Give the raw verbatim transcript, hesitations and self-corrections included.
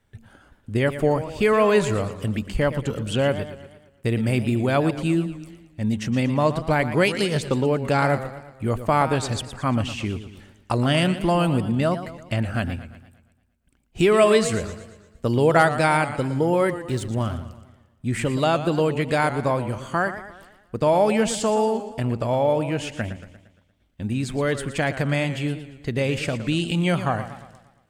Therefore, hear, O Israel, and be careful to observe it, that it may be well with you, and that you may multiply greatly as the Lord God of your fathers has promised you, a land flowing with milk and honey. Hear, O Israel, the Lord our God, the Lord is one. You shall love the Lord your God with all your heart, with all your soul, and with all your strength. And these words which I command you today shall be in your heart.